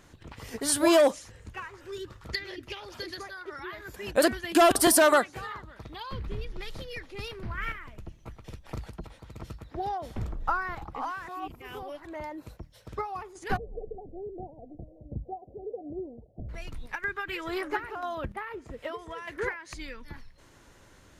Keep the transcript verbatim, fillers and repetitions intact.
This is what? real. Guys, leave. There's a ghost in the server. I repeat, there's, there's a ghost in the server. No, he's making your game lag. Whoa. All right. All right. Now, man. Bro, I just got Everybody leave the code. Guys, it will lag crash you.